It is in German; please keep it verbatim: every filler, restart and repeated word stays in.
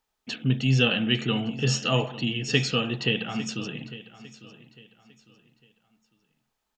Mit dieser Entwicklung ist auch die Sexualität anzusehen.